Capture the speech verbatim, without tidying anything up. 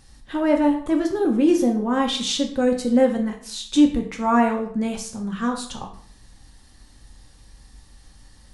However, there was no reason why she should go to live in that stupid dry old nest on the housetop.